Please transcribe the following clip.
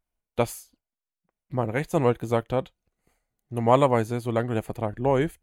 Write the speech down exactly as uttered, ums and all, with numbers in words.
dass mein Rechtsanwalt gesagt hat, normalerweise, solange der Vertrag läuft,